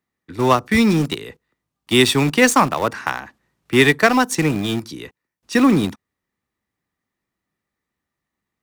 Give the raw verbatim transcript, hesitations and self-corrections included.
Lua Punin de Geshun Kesan Dawatan, Pir Karma Tsiling Ninji, Jilunin.